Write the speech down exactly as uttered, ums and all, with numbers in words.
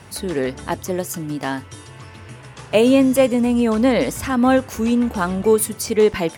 수를 앞질렀습니다. 에이엔제드은행이 오늘 삼월 구인 광고 수치를 발표